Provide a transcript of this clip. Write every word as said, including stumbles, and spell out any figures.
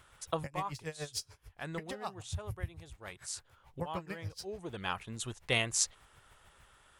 of and Bacchus, says, and the women job. were celebrating his rites, wandering over the mountains with dance